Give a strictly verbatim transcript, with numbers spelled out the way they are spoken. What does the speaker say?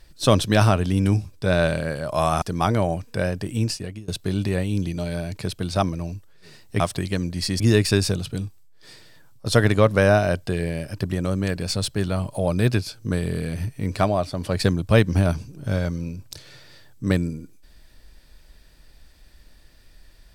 Sådan som jeg har det lige nu, der, og det mange år, der det eneste, jeg gider at spille, det er egentlig, når jeg kan spille sammen med nogen. Jeg har haft det igennem de sidste. Jeg gider ikke sidde selv og spille. Og så kan det godt være, at, at det bliver noget med, at jeg så spiller over nettet med en kammerat, som for eksempel Preben her. Øhm, men